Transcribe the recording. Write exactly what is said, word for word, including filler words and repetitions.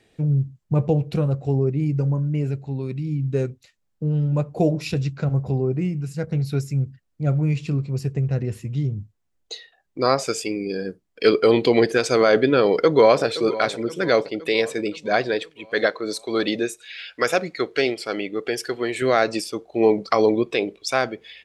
um- uma poltrona colorida, uma mesa colorida, uma colcha de cama colorida? Você já pensou assim em algum estilo que você tentaria seguir? Nossa, assim, é, eu, eu não tô muito nessa vibe, não. Eu gosto, acho, acho muito legal quem tem essa identidade, né? Tipo, de pegar coisas coloridas. Mas sabe o que eu penso, amigo? Eu penso que eu vou enjoar disso com, ao longo do tempo, sabe?